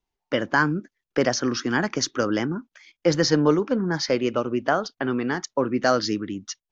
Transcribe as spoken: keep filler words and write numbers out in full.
Per tant, per a solucionar aquest problema, es desenvolupen una sèrie d'orbitals anomenats orbitals híbrids.